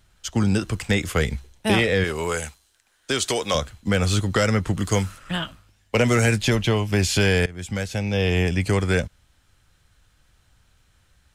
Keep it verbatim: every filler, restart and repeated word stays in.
skulle ned på knæ for en. Ja. Det er jo, øh, det er jo stort nok, men altså skulle gøre det med publikum. Ja. Hvordan vil du have det, Jojo, hvis, øh, hvis Mads han, øh, lige gjorde det der?